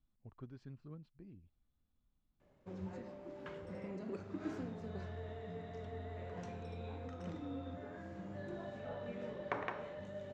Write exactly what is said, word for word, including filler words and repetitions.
What could this influence be?